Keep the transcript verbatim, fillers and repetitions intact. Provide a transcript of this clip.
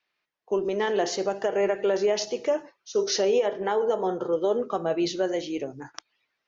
Culminant la seva carrera eclesiàstica, succeí Arnau de Mont-rodon com a bisbe de Girona.